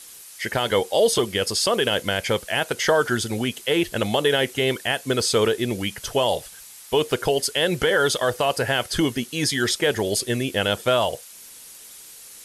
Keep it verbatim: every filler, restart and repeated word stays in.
Chicago also gets a Sunday night matchup at the Chargers in Week eight and a Monday night game at Minnesota in Week twelve. Both the Colts and Bears are thought to have two of the easier schedules in the N F L.